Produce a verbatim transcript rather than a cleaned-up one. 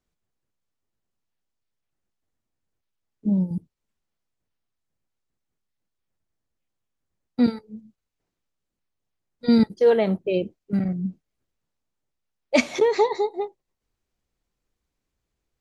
Ừ. Ừ. Ừ. Chưa làm kịp. Ừ.